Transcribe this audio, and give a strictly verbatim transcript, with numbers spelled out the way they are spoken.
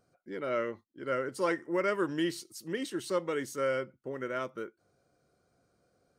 you know, you know, it's like whatever Mish, Mish or somebody said, pointed out that